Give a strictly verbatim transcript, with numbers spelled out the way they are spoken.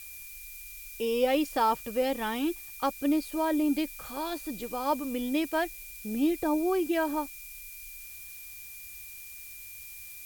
AI software राहें अपने सोआलें दे खास जवाब मिलने पर में टऊ होई गेआ हा।